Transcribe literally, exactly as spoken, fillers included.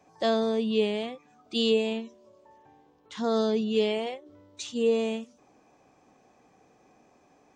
的爷爹，特爷贴。